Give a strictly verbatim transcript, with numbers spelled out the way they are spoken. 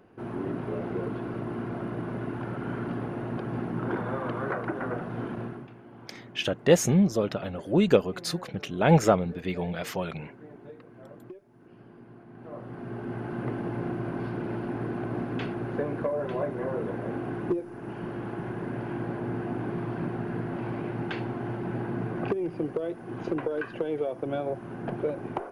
Stattdessen sollte ein ruhiger Rückzug mit langsamen Bewegungen erfolgen. Some bright, some bright strings off the metal, but